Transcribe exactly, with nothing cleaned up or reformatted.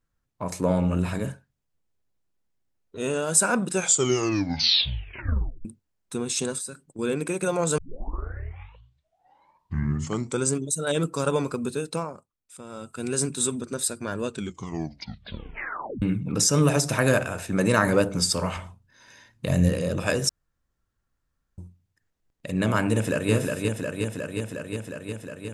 عطلان ولا حاجة؟ إيه، ساعات بتحصل يعني بس تمشي نفسك، ولان كده كده معظم. مم. فانت لازم مثلا ايام الكهرباء ما كانت بتقطع، فكان لازم تظبط نفسك مع الوقت اللي الكهرباء بتقطع. مم. بس أنا لاحظت حاجة في المدينة عجبتني الصراحة. يعني لاحظت إنما عندنا في الأرياف، في الأرياف، في الأرياف، في الأرياف، في الأرياف، في الأرياف، في الأرياف